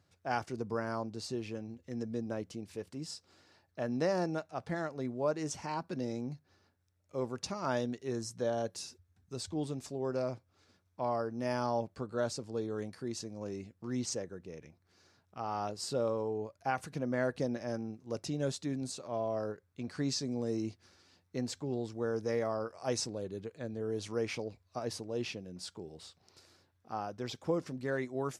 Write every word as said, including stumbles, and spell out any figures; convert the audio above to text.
after the Brown decision in the mid nineteen fifties. And then apparently what is happening over time is that the schools in Florida are now progressively or increasingly resegregating. Uh, so African-American and Latino students are increasingly in schools where they are isolated and there is racial isolation in schools. Uh, there's a quote from Gary Orf-